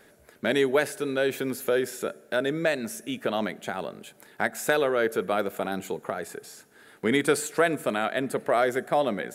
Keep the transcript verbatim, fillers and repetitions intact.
Many Western nations face an immense economic challenge, accelerated by the financial crisis. We need to strengthen our enterprise economies